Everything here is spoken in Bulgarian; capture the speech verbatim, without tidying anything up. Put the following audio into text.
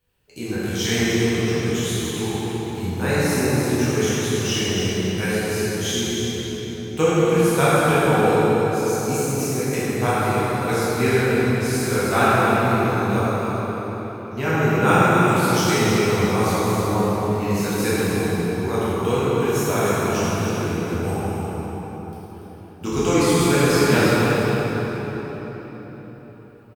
И напрежението на човечеството, и най-силните човешки изкушения, без да се греши. Той го представи такова с истинска емпатия, разбиране, състрадание и благодат. Няма и най-малко съждение към лазаров умът или сърцето му, когато той представя Божията любов към Бога. Докато Исус бе на земята,